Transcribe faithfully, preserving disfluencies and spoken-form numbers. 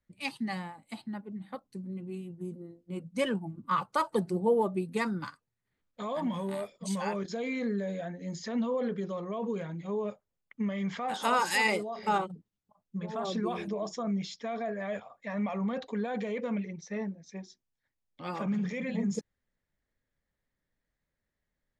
احنا احنا بنحط بن- بي- بنديلهم اعتقد وهو بيجمع. اه، ما انا هو مش ما هو عارفه. زي ال- يعني الانسان هو اللي بيدربه، يعني هو ما اه ينفعش اصلا اه لوحده. اه ما هو ينفعش بي لوحده اصلا يشتغل، يعني المعلومات كلها جايبها من الانسان اساسا. اه فمن غير الانسان. ممكن.